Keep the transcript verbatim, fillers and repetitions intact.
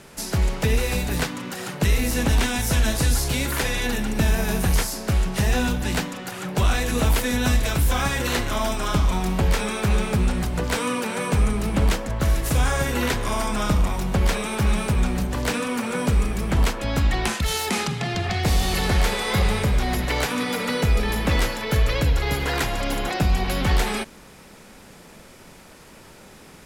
Baby, days and the nights and I just keep feeling nervous. Help me, why do I feel like I'm fighting on my own? Mm-hmm. Mm-hmm. Fighting on my own.